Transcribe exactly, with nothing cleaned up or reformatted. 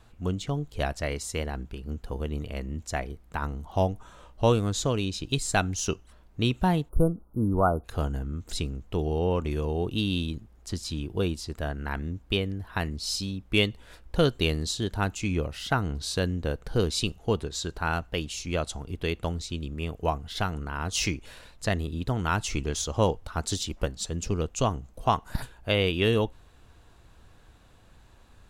文昌徛在西南边，桃花林缘在东方。好用的数字是一三四。礼拜天意外可能，请多留意自己位置的南边和西边，特点是它具有上升的特性，或者是它被需要从一堆东西里面往上拿取，在你移动拿取的时候，它自己本身出了状况，哎，也有